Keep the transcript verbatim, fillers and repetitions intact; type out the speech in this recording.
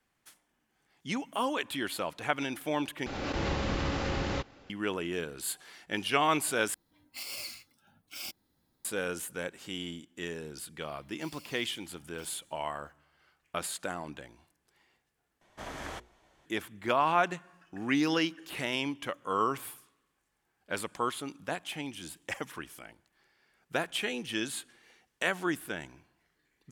You owe it to yourself to have an informed conclusion. He really is. And John says, says that he is God. The implications of this are astounding. If God really came to earth as a person, that changes everything. That changes everything.